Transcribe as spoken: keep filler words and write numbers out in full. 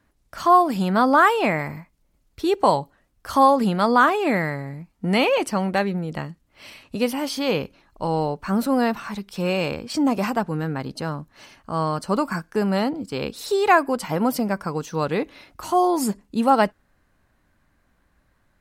call him a liar. People call him a liar. 네, 정답입니다. 이게 사실 어, 방송을 막 이렇게 신나게 하다 보면 말이죠. 어, 저도 가끔은 이제 he라고 잘못 생각하고 주어를 calls 이와 같은